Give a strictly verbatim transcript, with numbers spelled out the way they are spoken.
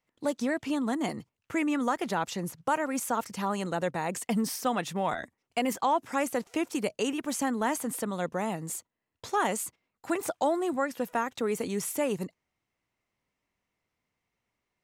Like European linen, premium luggage options, buttery soft Italian leather bags, and so much more. And is all priced at fifty to eighty percent less than similar brands. Plus, Quince only works with factories that use safe and